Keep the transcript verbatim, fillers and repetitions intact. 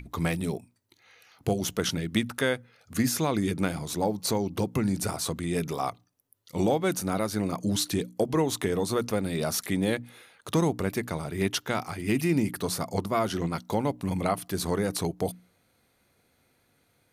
kmeňu. Po úspešnej bitke vyslali jedného z lovcov doplniť zásoby jedla. Lovec narazil na ústie obrovskej rozvetvenej jaskyne, ktorou pretekala riečka a jediný, kto sa odvážil na konopnom rafte s horiacou pochou,